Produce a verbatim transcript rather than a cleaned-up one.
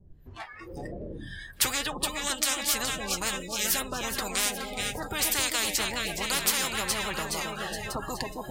조계종 조계원장 진흥공임은 예산반을 통해 템플스테이 가이드는 문화체험 영역을 넘어 적극